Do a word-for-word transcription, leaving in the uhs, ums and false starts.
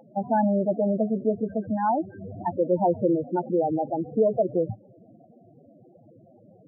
passant una mica moltes situacions personals, aquest és el que més m'ha cridat la canció, perquè